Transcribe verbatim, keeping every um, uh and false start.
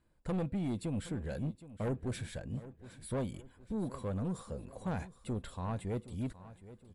他们毕竟是人而不是神，所以不可能很快就察觉敌